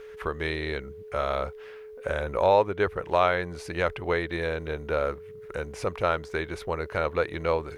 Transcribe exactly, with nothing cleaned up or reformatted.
for me, and uh, and all the different lines that you have to wait in, and uh, and sometimes they just want to kind of let you know that